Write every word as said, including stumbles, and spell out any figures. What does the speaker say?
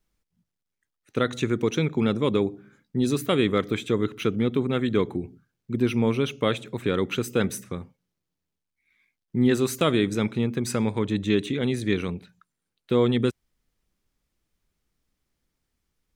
W trakcie wypoczynku nad wodą nie zostawiaj wartościowych przedmiotów na widoku, gdyż możesz paść ofiarą przestępstwa. Nie zostawiaj w zamkniętym samochodzie dzieci ani zwierząt. To niebezpieczne.